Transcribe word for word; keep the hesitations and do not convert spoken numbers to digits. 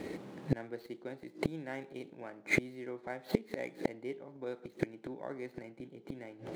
Number sequence is T nine eight one three Zero five six X and date of birth is twenty-two August nineteen eighty-nine.